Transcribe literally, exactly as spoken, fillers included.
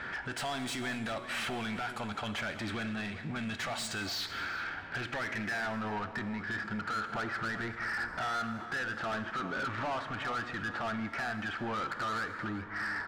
The times you end up falling back on the contract is when the when the trust has has broken down or didn't exist in the first place, maybe. Um, they're the times, but a vast majority of the time you can just work directly